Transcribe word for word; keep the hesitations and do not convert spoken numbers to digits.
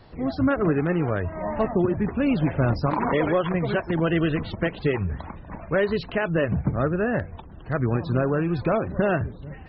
What's the matter with him anyway? I thought he'd be pleased we found something. It wasn't exactly what he was expecting. Where's his cab then? Over there. Cabby wanted to know where he was going. Huh.